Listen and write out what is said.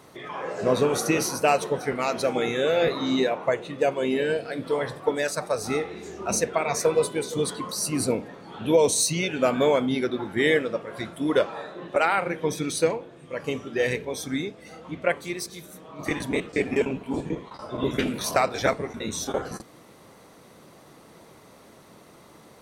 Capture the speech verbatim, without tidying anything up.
Nós vamos ter esses dados confirmados amanhã e a partir de amanhã, então a gente começa a fazer a separação das pessoas que precisam do auxílio, da mão amiga do governo, da prefeitura, para a reconstrução, para quem puder reconstruir, e para aqueles que infelizmente perderam tudo, o governo do estado já providenciou